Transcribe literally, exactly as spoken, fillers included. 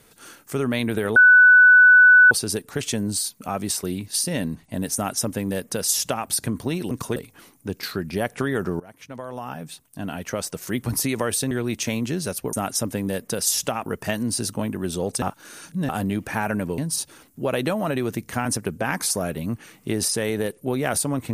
for the remainder of their life. Says that Christians obviously sin, and it's not something that uh, stops completely. Clearly, the trajectory or direction of our lives, and I trust the frequency of our sin really changes. That's what not something that uh, stop repentance is going to result in a, a new pattern of obedience. What I don't want to do with the concept of backsliding is say that, well, yeah, someone can